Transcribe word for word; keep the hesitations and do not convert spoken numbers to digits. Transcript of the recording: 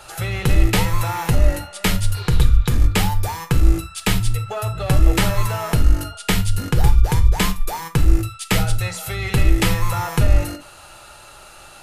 Feel it in my head. It won't go away, no. Got this feeling in my bed.